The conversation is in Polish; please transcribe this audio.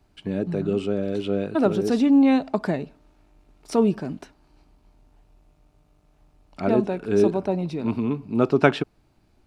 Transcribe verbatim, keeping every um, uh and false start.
nie? Mhm. Tego, że, że... No dobrze, jest... codziennie okej. Okay. Co weekend? Ale, Piątek, y... sobota, niedziela. Mhm. No to tak się